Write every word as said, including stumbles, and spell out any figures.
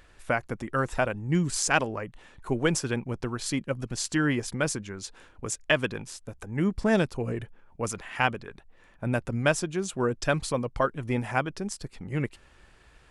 The fact that the Earth had a new satellite coincident with the receipt of the mysterious messages was evidence that the new planetoid was inhabited, and that the messages were attempts on the part of the inhabitants to communicate.